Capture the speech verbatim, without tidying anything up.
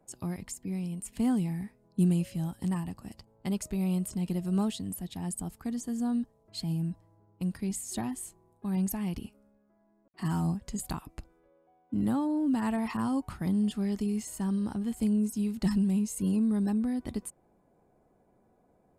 or experience failure, you may feel inadequate and experience negative emotions such as self-criticism, shame, increased stress, or anxiety. How to stop. No matter how cringeworthy some of the things you've done may seem, remember that it's